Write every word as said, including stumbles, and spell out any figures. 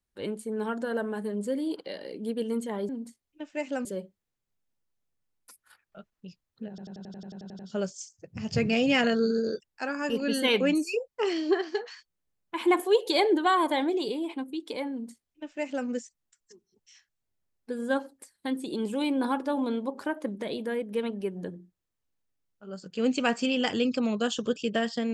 انتي النهارده لما تنزلي آه، جيبي اللي انتي عايزاه. انا في رحله ازاي؟ أوكي. لا خلاص هتشجعيني على ال... اروح اقول اقتصاد. ويندي. احنا في ويك اند بقى، هتعملي ايه؟ احنا في ويك اند انا في رحله انبسط. بالظبط. فانتي انجوي النهارده، ومن بكره تبدأي دايت جامد جدا. خلاص اوكي، وانتي بعتيلي لا لينك موضوع شبوتلي ده عشان